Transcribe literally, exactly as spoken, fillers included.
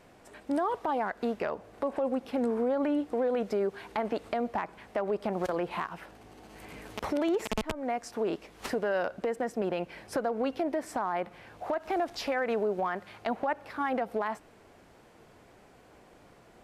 Not by our ego, but what we can really, really do and the impact that we can really have. Please come next week to the business meeting so that we can decide what kind of charity we want and what kind of last